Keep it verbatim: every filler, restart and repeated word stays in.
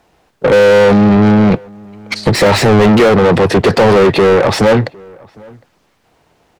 Euh, donc c'est Arsène Wenger, on a porté quatorze avec euh, Arsenal.